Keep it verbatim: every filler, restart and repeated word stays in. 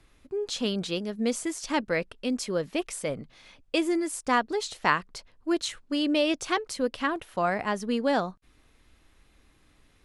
changing of Missus Tebrick into a vixen is an established fact which we may attempt to account for as we will.